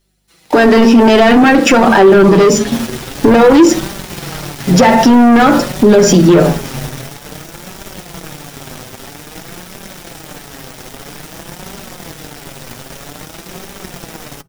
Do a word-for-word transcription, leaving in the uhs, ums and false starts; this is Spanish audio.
Cuando el general marchó a Londres, Louis Jacquinot lo siguió.